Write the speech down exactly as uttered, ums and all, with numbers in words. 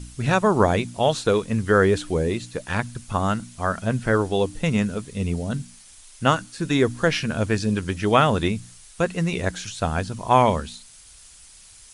We have a right also in various ways to act upon our unfavorable opinion of anyone, not to the oppression of his individuality, but in the exercise of ours.